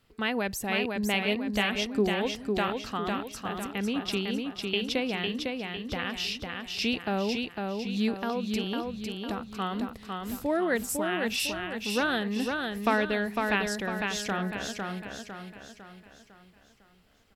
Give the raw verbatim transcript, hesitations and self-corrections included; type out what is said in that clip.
My website, My website megan dash gould dot com. That's M E G H A N dash G O U L D dot com forward slash run farther, faster, stronger.